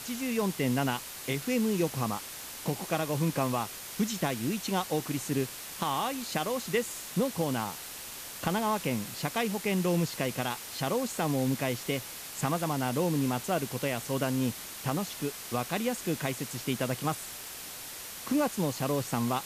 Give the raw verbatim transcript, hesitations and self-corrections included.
はちじゅうよんてんななエフエム 横浜。ここからごふんかんは藤田雄一がお送りする「はーい社労士です」のコーナー。神奈川県社会保険労務士会から社労士さんをお迎えしてさまざまな労務にまつわることや相談に楽しく分かりやすく解説していただきます。くがつの社労士さんは